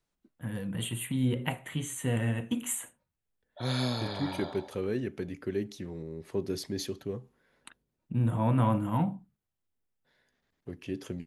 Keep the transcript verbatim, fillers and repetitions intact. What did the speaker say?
Euh, bah, je suis actrice euh, X. Et tout, tu as pas de Ah, travail, y a pas des collègues qui vont fantasmer sur toi. Non, non, non. Ok, très bien.